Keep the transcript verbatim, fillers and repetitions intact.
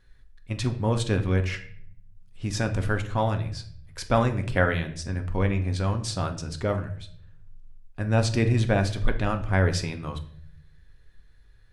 into most of which he sent the first colonies, expelling the Carians and appointing his own sons as governors, and thus did his best to put down piracy in those